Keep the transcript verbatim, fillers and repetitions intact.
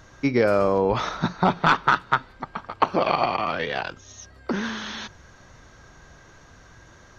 Here you go. Oh, yes.